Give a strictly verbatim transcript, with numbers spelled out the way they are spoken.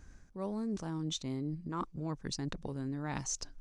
Roland lounged in, not more presentable than the rest.